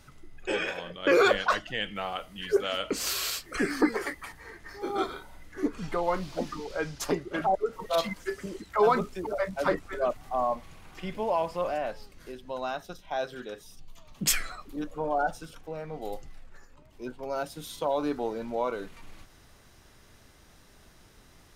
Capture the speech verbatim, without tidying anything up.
Hold on, I can't, I can't not use that. Go on Google and type it. Go on Google and type it up. Um, people also ask, is molasses hazardous? Is molasses flammable? Is molasses soluble in water?